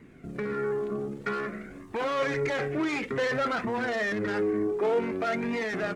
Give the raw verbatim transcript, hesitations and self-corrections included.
Porque fuiste la más buena compañera.